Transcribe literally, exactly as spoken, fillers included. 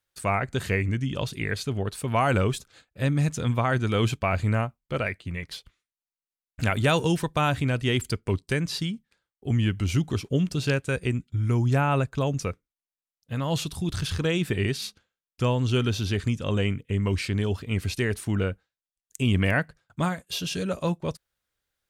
vaak degene die als eerste wordt verwaarloosd en met een waardeloze pagina bereik je niks. Nou, jouw overpagina die heeft de potentie om je bezoekers om te zetten in loyale klanten. En als het goed geschreven is, dan zullen ze zich niet alleen emotioneel geïnvesteerd voelen in je merk, maar ze zullen ook wat